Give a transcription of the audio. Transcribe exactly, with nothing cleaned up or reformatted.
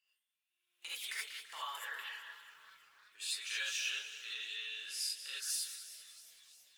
If you could be bothered. Your suggestion is... it's...